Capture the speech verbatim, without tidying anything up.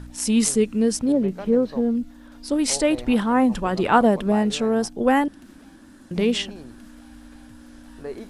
Seasickness nearly killed him, so he stayed behind while the other adventurers went to the foundation.